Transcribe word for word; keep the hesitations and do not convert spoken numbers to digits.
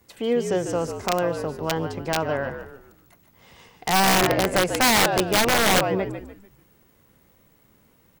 fuses, those colors will blend together. And as I said, the yellow I've mixed